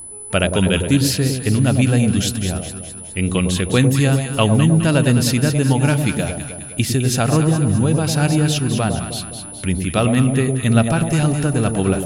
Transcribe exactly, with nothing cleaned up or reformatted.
para convertirse en una vila industrial. En consecuencia, aumenta la densidad demográfica y se desarrollan nuevas áreas urbanas, principalmente en la parte alta de la población.